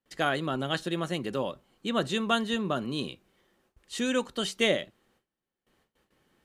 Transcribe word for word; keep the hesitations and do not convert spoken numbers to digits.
しか今流しておりませんけど、今順番順番に収録として